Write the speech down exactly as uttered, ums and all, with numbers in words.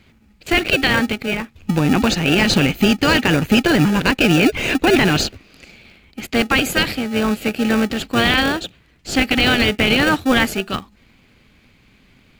Cerquita de Antequera. Bueno, pues ahí, al solecito, al calorcito de Málaga, qué bien. Cuéntanos. Este paisaje de once kilómetros cuadrados se creó en el periodo Jurásico,